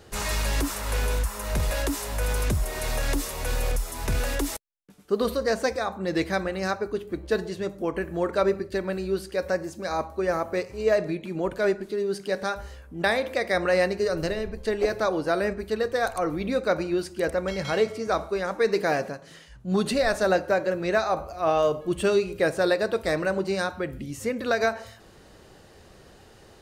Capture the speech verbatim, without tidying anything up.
तो दोस्तों जैसा कि आपने देखा, मैंने यहाँ पे कुछ पिक्चर जिसमें पोर्ट्रेट मोड का भी पिक्चर मैंने यूज़ किया था, जिसमें आपको यहाँ पे ए आई ब्यूटी मोड का भी पिक्चर यूज़ किया था, नाइट का कैमरा यानी कि अंधेरे में पिक्चर लिया था, उजाले में पिक्चर लिया था और वीडियो का भी यूज़ किया था। मैंने हर एक चीज़ आपको यहाँ पे दिखाया था। मुझे ऐसा लगता है, अगर मेरा अब पूछोगे कि कैसा लगा, तो कैमरा मुझे यहाँ पे डिसेंट लगा।